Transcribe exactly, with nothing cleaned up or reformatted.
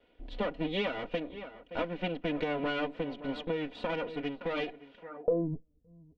start to the year. I think everything's been going well, everything's been smooth, sign-ups have been great.